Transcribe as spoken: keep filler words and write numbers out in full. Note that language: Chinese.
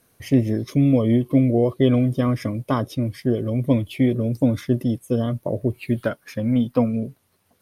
是指出没于中国黑龙江省大庆市龙凤区龙凤湿地自然保护区的神秘动物。